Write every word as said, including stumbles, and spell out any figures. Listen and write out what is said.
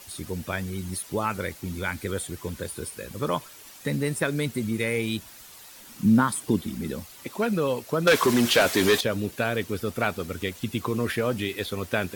i compagni di squadra e quindi anche verso il contesto esterno, però tendenzialmente direi nasco timido. E quando, quando hai cominciato invece a mutare questo tratto? Perché chi ti conosce oggi, e sono tante